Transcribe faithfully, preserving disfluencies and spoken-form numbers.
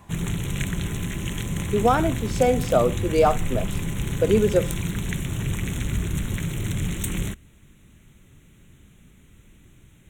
He wanted to say so to the alchemist, but he was afraid.